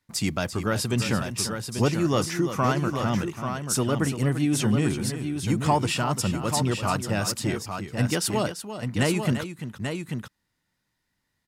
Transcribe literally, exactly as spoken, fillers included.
To you by Progressive Insurance. Whether you love true crime or comedy, celebrity interviews or news, you call the shots on what's in your podcast queue. And guess what? Now you can now you can